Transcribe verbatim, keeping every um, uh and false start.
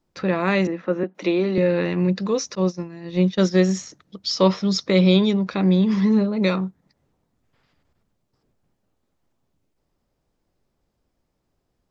Naturais e fazer trilha é muito gostoso, né? A gente às vezes sofre uns perrengues no caminho, mas é legal.